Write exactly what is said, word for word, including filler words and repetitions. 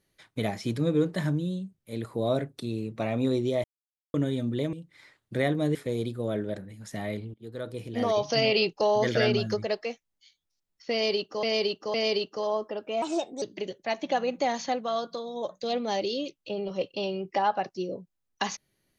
Mira, si tú me preguntas a mí, el jugador que para mí hoy día es uno y emblema, Real Madrid, Federico Valverde. O sea, él- yo creo que es el No, A D N Federico, del Real Federico, Madrid. creo que Federico, Federico, Federico, creo que prácticamente ha salvado todo, todo el Madrid en los, en cada partido.